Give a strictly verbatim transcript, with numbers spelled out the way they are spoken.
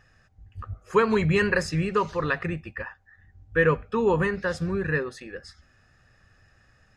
Fue muy bien recibido por la crítica, pero obtuvo ventas muy reducidas.